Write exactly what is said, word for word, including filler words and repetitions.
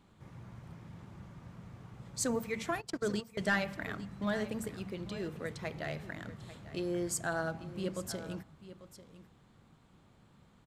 So if you're trying to relieve the diaphragm, one of the things that you can do for a tight diaphragm is uh, be able to be able to